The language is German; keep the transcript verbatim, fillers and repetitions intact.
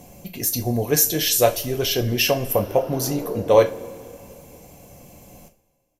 ist die humoristisch-satirische Mischung von Popmusik und deutschem